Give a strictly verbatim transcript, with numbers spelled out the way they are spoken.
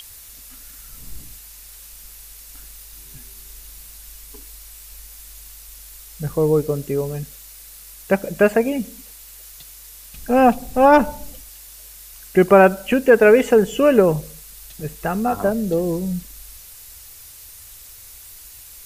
Mejor voy contigo, men. ¿Estás, ¿Estás aquí? ¡Ah! ¡Ah! Que el parachute atraviesa el suelo. Me están matando.